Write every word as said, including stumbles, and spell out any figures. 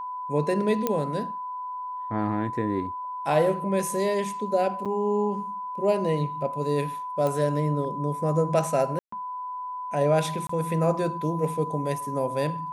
Voltei no meio do ano, né? Aham, entendi. Aí eu comecei a estudar pro, pro Enem, para poder fazer Enem no, no final do ano passado, né? Aí eu acho que foi final de outubro, ou foi começo de novembro.